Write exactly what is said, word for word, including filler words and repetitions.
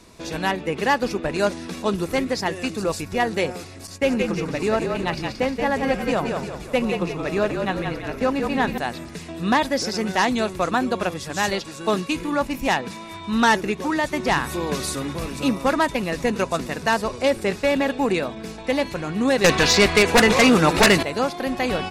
Profesional de grado superior conducentes al título oficial de técnico superior en asistencia a la dirección, técnico superior en administración y finanzas. Más de sesenta años formando profesionales con título oficial. Matricúlate ya. Infórmate en el Centro Concertado F P Mercurio. Teléfono nueve ocho siete, cuarenta y uno, cuarenta y dos, treinta y ocho.